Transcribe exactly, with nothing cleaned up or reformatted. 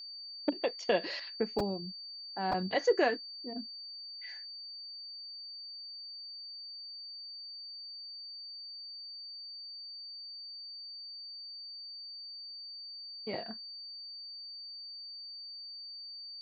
to perform. Um, it's a good, yeah. Yeah.